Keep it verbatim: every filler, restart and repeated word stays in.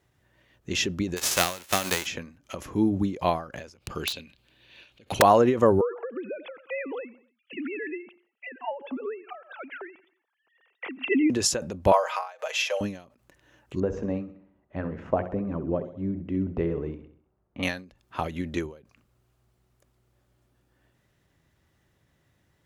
They should be the solid foundation of who we are as a person. The quality of our work represents our family, community, and ultimately our country. Continue to set the bar high by showing up, listening, and reflecting on what you do daily and how you do it.